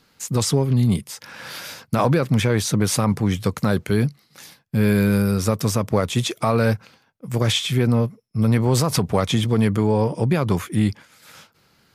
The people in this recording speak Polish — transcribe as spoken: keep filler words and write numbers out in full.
Dosłownie nic. Na obiad musiałeś sobie sam pójść do knajpy, yy, za to zapłacić, ale właściwie no, no nie było za co płacić, bo nie było obiadów. I